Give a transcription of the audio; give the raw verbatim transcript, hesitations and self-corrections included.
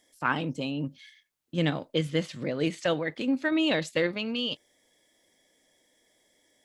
finding, you know, is this really still working for me or serving me?